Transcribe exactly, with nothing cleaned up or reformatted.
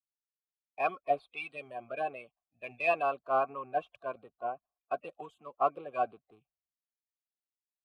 M S T ਦੇ ਮੈਂਬਰਾਂ ਨੇ ਡੰਡਿਆਂ ਨਾਲ ਕਾਰ ਨੂੰ ਨਸ਼ਟ ਕਰ ਦਿੱਤਾ ਅਤੇ ਉਸ ਨੂੰ ਅੱਗ ਲਗਾ ਦਿੱਤੀ।